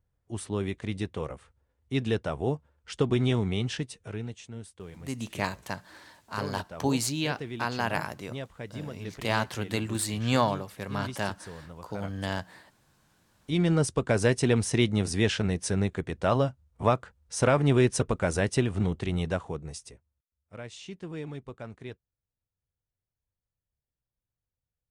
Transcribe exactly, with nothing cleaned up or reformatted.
условий кредиторов и для того, чтобы не уменьшить рыночную стоимость. Dedicata alla poesia alla radio, il teatro dell'Usignolo, firmata con... Именно с показателем средневзвешенной цены капитала, ВАК, сравнивается показатель внутренней доходности, рассчитываемый по конкретному